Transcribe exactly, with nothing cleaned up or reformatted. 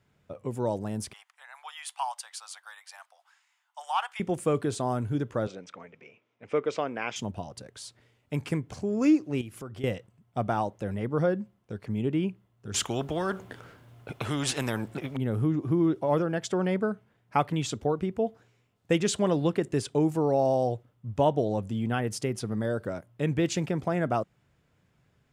uh, overall landscape, and we'll use politics as a great example. A lot of people focus on who the president's going to be and focus on national politics and completely forget about their neighborhood, their community, their school board, who's in their, you know, who, who are their next door neighbor? How can you support people? They just want to look at this overall bubble of the United States of America and bitch and complain about